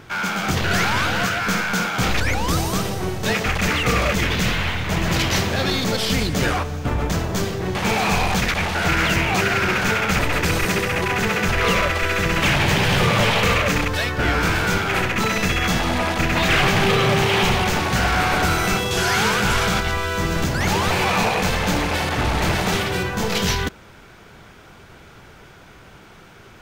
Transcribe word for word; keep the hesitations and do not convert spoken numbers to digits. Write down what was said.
Heavy machine gun. Thank you.